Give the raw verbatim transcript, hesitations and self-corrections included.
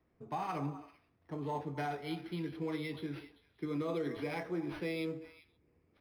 The bottom comes off about eighteen to twenty inches to another exactly the same